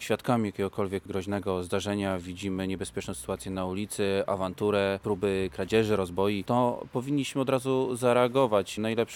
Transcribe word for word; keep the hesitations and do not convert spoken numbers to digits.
świadkami jakiegokolwiek groźnego zdarzenia, widzimy niebezpieczną sytuację na ulicy, awanturę, próby kradzieży, rozboi, to powinniśmy od razu zareagować. Najlepszy